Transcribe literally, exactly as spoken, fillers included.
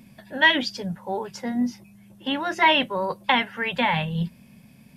Most important, he was able every day.